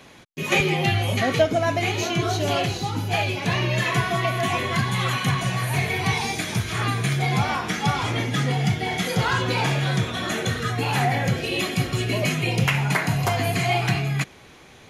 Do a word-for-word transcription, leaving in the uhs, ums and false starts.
Eu tô com labirintite hoje.